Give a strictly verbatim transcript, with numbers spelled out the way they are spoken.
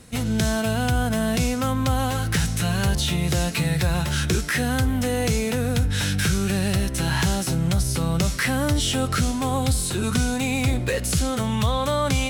ならないまま形だけが浮かんでいる。触れたはずのその感触もすぐに別のものに